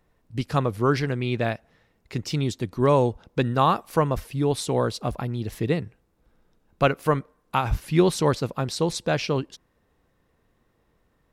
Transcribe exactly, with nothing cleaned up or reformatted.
become a version of me that continues to grow, but not from a fuel source of I need to fit in, but from a fuel source of I'm so special.